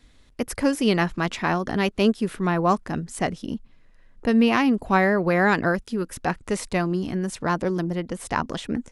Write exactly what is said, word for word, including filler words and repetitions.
"It's cozy enough, my child, and I thank you for my welcome," said he. "But may I inquire where on earth you expect to stow me in this rather limited establishment?"